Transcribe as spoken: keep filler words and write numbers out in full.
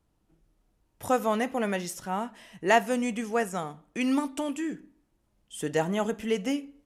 Preuve en est pour le magistrat, la venue du voisin, une main tendue. Ce dernier aurait pu l'aider.